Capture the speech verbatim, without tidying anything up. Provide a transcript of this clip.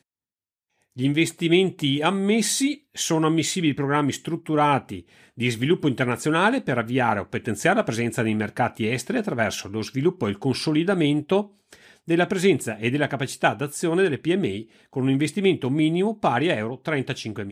Gli investimenti ammessi sono ammissibili programmi strutturati di sviluppo internazionale per avviare o potenziare la presenza nei mercati esteri attraverso lo sviluppo e il consolidamento della presenza e della capacità d'azione delle P M I con un investimento minimo pari a euro trentacinquemila.